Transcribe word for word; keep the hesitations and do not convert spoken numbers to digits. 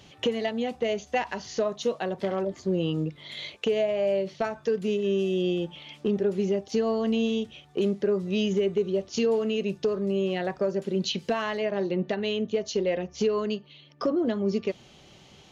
che nella mia testa associo alla parola swing, che è fatto di improvvisazioni, improvvise deviazioni, ritorni alla cosa principale, rallentamenti, accelerazioni, come una musica